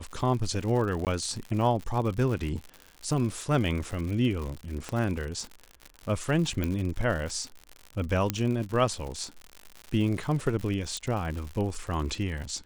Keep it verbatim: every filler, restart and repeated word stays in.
of composite order was, in all probability, some Fleming from Lille in Flanders, a Frenchman in Paris, a Belgian at Brussels, being comfortably astride of both frontiers.